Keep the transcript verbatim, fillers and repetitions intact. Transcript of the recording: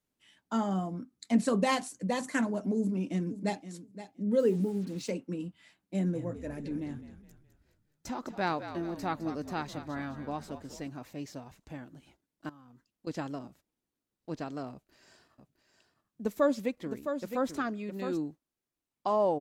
Um, and so that's that's kind of what moved me, and that and that really moved and shaped me in the work that I do now. Talk about, and we're talking with LaTosha Brown, who also can sing her face off, apparently, um, which I love, which I love. The first victory, the first, the victory, first time you knew, first... oh,